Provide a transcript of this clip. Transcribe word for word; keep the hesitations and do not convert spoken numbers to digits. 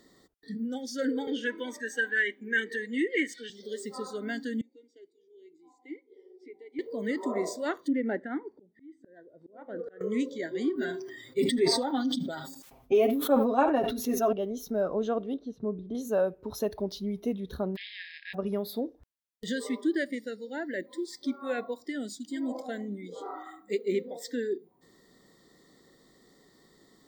Non seulement je pense que ça va être maintenu, et ce que je voudrais, c'est que ce soit maintenu comme ça a toujours existé, c'est-à-dire qu'on ait tous les soirs, tous les matins, qu'on puisse avoir un train de nuit qui arrive, et tous les soirs un qui part. Et êtes-vous favorable à tous ces organismes aujourd'hui qui se mobilisent pour cette continuité du train de nuit à Briançon ? Je suis tout à fait favorable à tout ce qui peut apporter un soutien au train de nuit. Et, et parce que